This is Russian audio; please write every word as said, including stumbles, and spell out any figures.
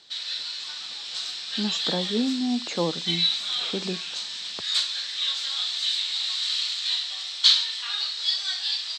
настроение черный филипп